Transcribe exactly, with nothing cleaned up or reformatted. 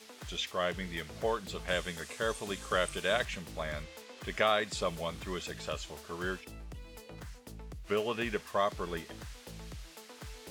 describing the importance of having a carefully crafted action plan to guide someone through a successful career. Ability to properly